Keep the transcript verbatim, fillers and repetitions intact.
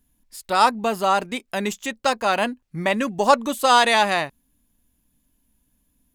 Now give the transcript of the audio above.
Stock ਬਾਜ਼ਾਰ ਦੀ ਅਨਿਸ਼ਚਿਤਤਾ ਕਾਰਨ ਮੈਨੂੰ ਬਹੁਤ ਗੁੱਸਾ ਆ ਰਿਹਾ ਹੈ।